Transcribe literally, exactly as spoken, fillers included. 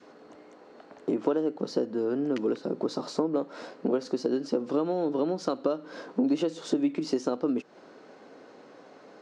Et voilà à quoi ça donne, voilà à quoi ça ressemble, hein. Donc voilà ce que ça donne, c'est vraiment vraiment sympa. Donc déjà sur ce véhicule c'est sympa, mais